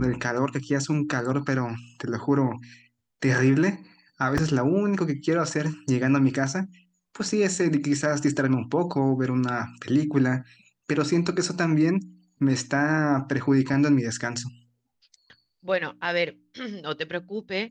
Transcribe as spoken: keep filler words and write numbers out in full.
del calor, que aquí hace un calor, pero te lo juro, terrible. A veces lo único que quiero hacer llegando a mi casa, pues sí, es eh, quizás distraerme un poco, ver una película, pero siento que eso también me está perjudicando en mi descanso. Bueno, a ver, no te preocupes